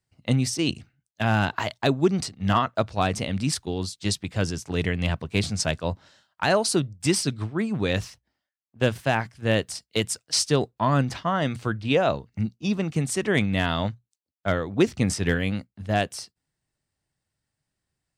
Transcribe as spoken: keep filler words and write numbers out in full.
And you see, uh, I, I wouldn't not apply to M D schools just because it's later in the application cycle. I also disagree with the fact that it's still on time for D O, and even considering now, or with considering that